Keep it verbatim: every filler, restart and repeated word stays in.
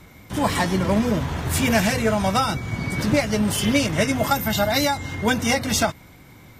توحد العموم في نهار رمضان تبيع للمسلمين، هذه مخالفة شرعية وانتهاك للشهر.